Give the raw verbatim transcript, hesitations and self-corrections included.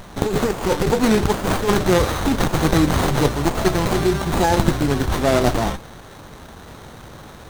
Ecco, è proprio l'impostazione che tutti i poteri di gioco, che non identificare prima di tirare la parte.